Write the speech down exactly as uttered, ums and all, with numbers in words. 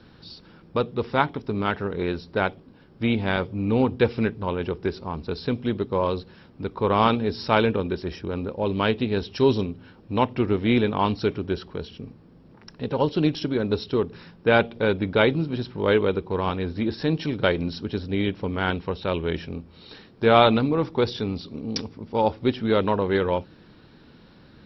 But the fact of the matter is that we have no definite knowledge of this answer, simply because the Quran is silent on this issue and the Almighty has chosen not to reveal an answer to this question. It also needs to be understood that uh, the guidance which is provided by the Quran is the essential guidance which is needed for man for salvation. There are a number of questions of which we are not aware of.